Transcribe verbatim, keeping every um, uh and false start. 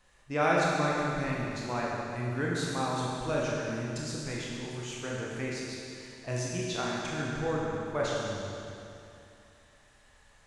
The eyes of my companions lighten, and grim smiles of pleasure and anticipation overspread their faces, as each eye turned toward me questioningly.